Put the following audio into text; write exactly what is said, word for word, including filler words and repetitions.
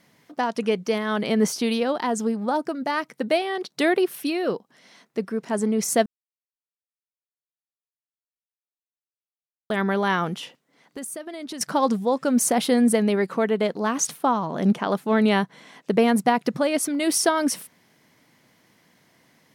About to get down in the studio as we welcome back the band Dirty Few. The group has a new seven Glamour Lounge. The seven inch is called Volcom Sessions, and they recorded it last fall in California. The band's back to play us some new songs